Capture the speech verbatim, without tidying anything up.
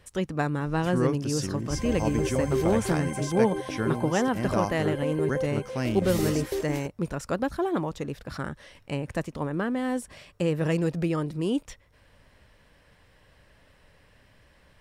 סטריט במעבר הזה מגיוס חוב פרטי לגיוס בבורסה מהציבור. מה קורה להבטחות האלה? ראינו את אובר וליפט מתרסקות בהתחלה, למרות שליפט ככה קצת התרוממה מאז, וראינו את ביונד מיט,